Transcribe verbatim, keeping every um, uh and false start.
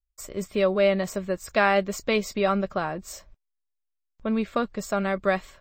is the awareness of the sky, the space beyond the clouds. When we focus on our breath,